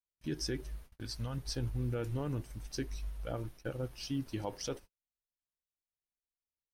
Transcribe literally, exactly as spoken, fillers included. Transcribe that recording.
vierzig bis neunzehnhundertneunundfünfzig war Karatschi die Hauptstadt